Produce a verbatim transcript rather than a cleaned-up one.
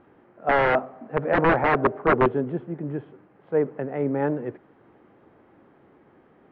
uh, have ever had the privilege, and just you can just say an amen if